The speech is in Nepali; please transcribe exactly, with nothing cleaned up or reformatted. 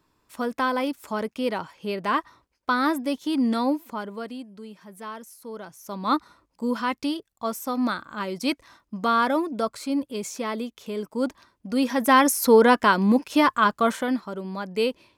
फलतालाई फर्केर हेर्दा पाँचदेखि नौ फरवरी दुई हजार सोह्रसम्म गुवाहाटी, असममा आयोजित बाह्रौँ दक्षिण एसियाली खेलकुद दुई हजार सोह्रका मुख्य आकर्षणहरूमध्ये